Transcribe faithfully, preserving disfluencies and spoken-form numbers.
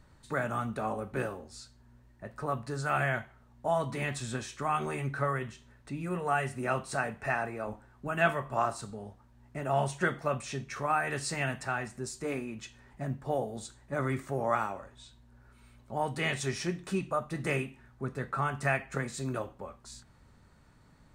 spread on dollar bills. At Club Desire, all dancers are strongly encouraged to utilize the outside patio whenever possible, and all strip clubs should try to sanitize the stage and poles every four hours. All dancers should keep up to date with their contact tracing notebooks.